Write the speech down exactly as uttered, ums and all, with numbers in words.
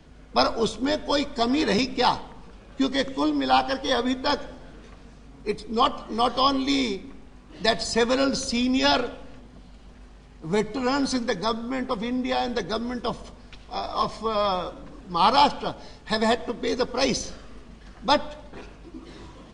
पर उसमें कोई कमी रही क्या? क्योंकि कुल मिलाकर के अभी तक it's not not only that several senior veterans in the government of India and the government of uh, of uh, Maharashtra have had to pay the price, but